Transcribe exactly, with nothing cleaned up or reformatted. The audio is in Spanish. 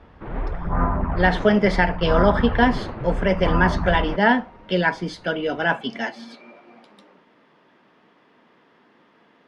Las fuentes arqueológicas ofrecen más claridad que las historiográficas.